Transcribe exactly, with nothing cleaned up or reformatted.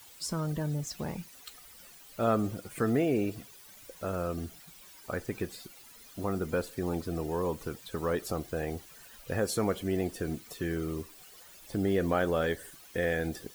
song done this way? Um, for me, um, I think it's one of the best feelings in the world to, to write something that has so much meaning to to to me in my life, and